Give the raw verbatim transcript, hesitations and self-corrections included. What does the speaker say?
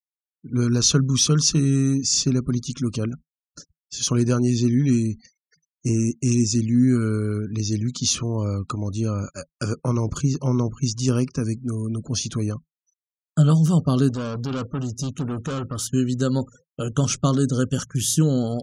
Le, la seule boussole, c'est, c'est la politique locale. Ce sont les derniers élus, les, et, et les élus, euh, les élus qui sont, euh, comment dire, euh, en emprise, en emprise directe avec nos, nos concitoyens. Alors on va en parler de, de la politique locale parce qu'évidemment, euh, quand je parlais de répercussions,